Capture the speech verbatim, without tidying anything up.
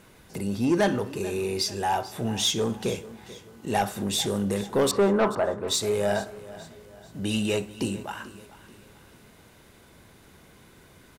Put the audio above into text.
restringida lo que es la función que la función del coseno para que sea biyectiva.